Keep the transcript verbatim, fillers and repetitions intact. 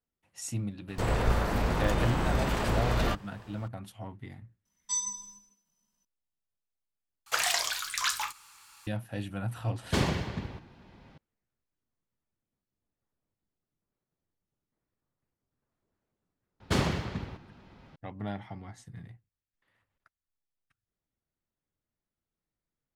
السيم اللي بدأ. آه، كلمني على نفسك الأول قبل ما أكلمك عن صحابي يعني. هي ما فيهاش بنات خالص. ربنا يرحمه ويحسن إليه.